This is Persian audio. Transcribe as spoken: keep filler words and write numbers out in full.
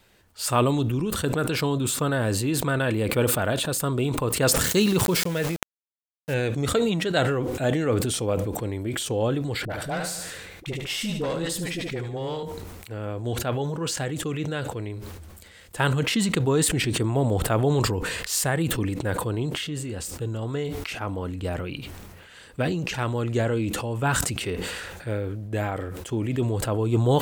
سلام و درود خدمت شما دوستان عزیز. من علی اکبر فرج هستم. به این پادکست خیلی خوش اومدید. میخوایم اینجا در این رابطه صحبت بکنیم. یک سوالی مشخص که چی باعث میشه که ما محتوامون رو سریع تولید نکنیم. تنها چیزی که باعث میشه که ما محتوامون رو سریع تولید نکنیم چیزی است به نام کمالگرایی. و این کمالگرایی تا وقتی که در تولید محتوای ما